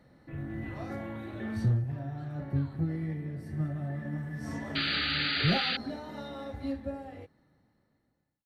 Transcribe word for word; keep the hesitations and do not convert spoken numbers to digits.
So happy Christmas. I love you, babe.